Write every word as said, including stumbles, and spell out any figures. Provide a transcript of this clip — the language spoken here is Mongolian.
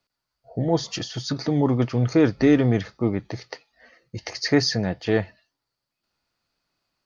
Хүмүүс ч сүсэглэн мөргөж үнэхээр дээрэм ирэхгүй гэдэгт итгэцгээсэн ажээ.